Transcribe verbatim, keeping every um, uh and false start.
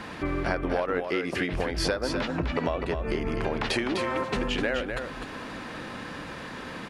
I have the water at eighty-three point seven, the mug at eighty point two, the generic